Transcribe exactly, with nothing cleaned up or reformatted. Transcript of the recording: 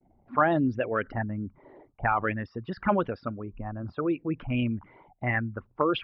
friends that were attending Calvary, and they said, just come with us some weekend. And so we, we came, and the first